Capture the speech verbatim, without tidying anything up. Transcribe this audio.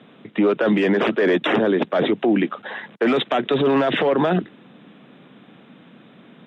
efectivo también esos derechos al espacio público. Entonces los pactos son una forma